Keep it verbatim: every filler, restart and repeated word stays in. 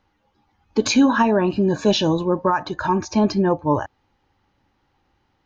The two high-ranking officials were brought to Constantinople.